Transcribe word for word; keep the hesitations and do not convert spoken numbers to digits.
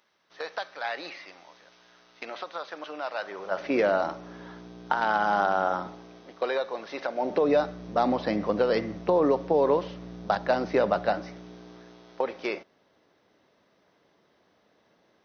O sea, está clarísimo. O sea, si nosotros hacemos una radiografía a mi colega congresista Montoya, vamos a encontrar en todos los poros vacancia, vacancia. ¿Por qué?